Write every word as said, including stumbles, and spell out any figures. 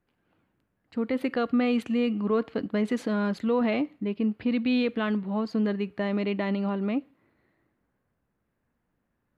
छोटे से कप में इसलिए ग्रोथ वैसे स्लो है, लेकिन फिर भी ये प्लांट बहुत सुंदर दिखता है मेरे डाइनिंग हॉल में।